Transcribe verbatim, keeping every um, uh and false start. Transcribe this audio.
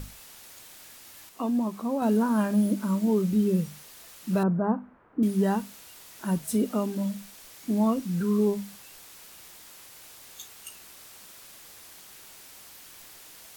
Ọmọ kan wà láàárín àwọn òbí rẹ̀, bàbá, ìyá àti ọmọ wọn dúró.